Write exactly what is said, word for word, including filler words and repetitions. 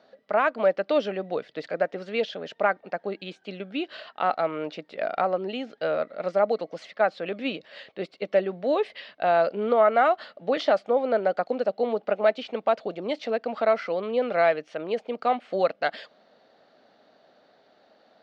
Прагма – это тоже любовь. То есть, когда ты взвешиваешь, праг... такой есть стиль любви, а, а, значит, Алан Лиз а, разработал классификацию любви. То есть, это любовь, а, но она больше основана на каком-то таком вот прагматичном подходе. Мне с человеком хорошо, он мне нравится, мне с ним комфортно.